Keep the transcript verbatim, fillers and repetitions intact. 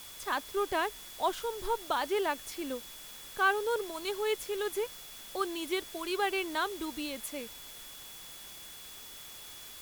ছাত্রটার অসম্ভব বাজে লাগছিল কারণ ওর মনে হয়েছিল যে ও নিজের পরিবারের নাম ডুবিয়েছে।